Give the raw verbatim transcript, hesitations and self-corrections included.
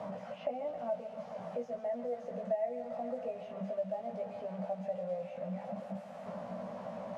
Cheyenne Abbey is a member of the Bavarian Congregation for the Benedictine Confederation.